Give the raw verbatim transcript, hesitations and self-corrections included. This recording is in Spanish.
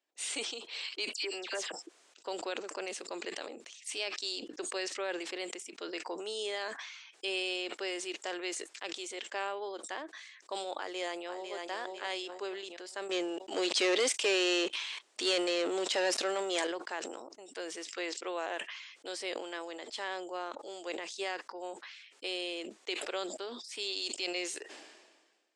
Sí, y tienes razón. Concuerdo con eso completamente. Sí, aquí tú puedes probar diferentes tipos de comida, eh, puedes ir tal vez aquí cerca de Bogotá, como aledaño a Bogotá, hay pueblitos también muy chéveres que tienen mucha gastronomía local, ¿no? Entonces puedes probar, no sé, una buena changua, un buen ajiaco, eh, de pronto, si tienes